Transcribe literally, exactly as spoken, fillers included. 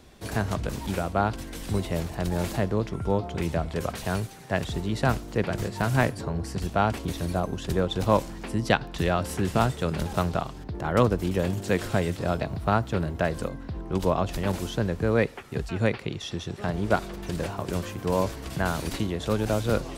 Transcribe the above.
看好的一把八，目前还没有太多主播注意到这把枪，但实际上这版的伤害从四十八提升到五十六之后，子甲只要四发就能放倒，打肉的敌人最快也只要两发就能带走。如果凹拳用不顺的各位，有机会可以试试看一把，真的好用许多哦。那武器解说就到这，